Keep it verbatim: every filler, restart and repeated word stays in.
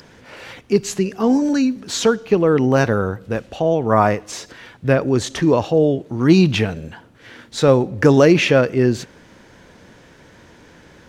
It's the only circular letter that Paul writes that was to a whole region. So Galatia is